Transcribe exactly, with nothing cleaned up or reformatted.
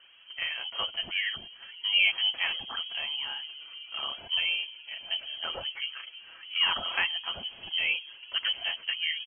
and uh, this year she even passed birthday on uh, May and Minnesota Street. Yeah, I just thought this was a, like I said, a year's